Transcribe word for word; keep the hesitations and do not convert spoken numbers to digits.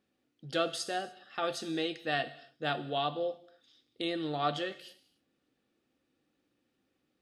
dubstep, how to make that, that wobble in Logic.